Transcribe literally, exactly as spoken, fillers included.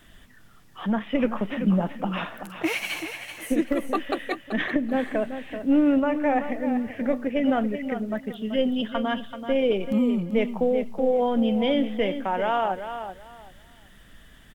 話せることになったなんか、うん、なんか、うん、すごく変なんですけど、なんか自然に話して、うん、で高校にねん生から